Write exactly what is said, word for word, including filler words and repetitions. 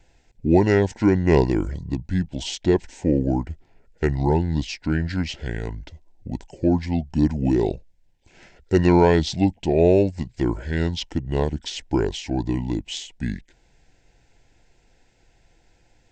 One after another the people stepped forward and wrung the stranger's hand with cordial goodwill, and their eyes looked all that their hands could not express or their lips speak.